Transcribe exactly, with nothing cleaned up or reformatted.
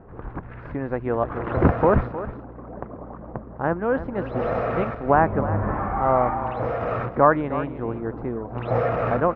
as soon as I heal up. Of course, of course. I'm noticing a distinct lack of um, Guardian Angel here too. I don't